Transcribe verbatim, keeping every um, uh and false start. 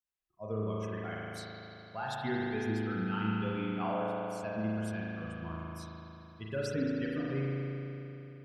Other luxury items. Last year, the business earned nine billion dollars with seventy percent gross margins. It does things differently